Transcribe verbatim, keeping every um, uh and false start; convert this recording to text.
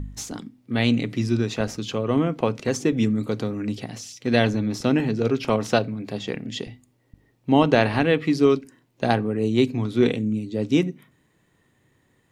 و این اپیزود شصت و چهارم پادکست بیومکاترونیک است که در زمستان هزار و چهارصد منتشر میشه. ما در هر اپیزود درباره یک موضوع علمی جدید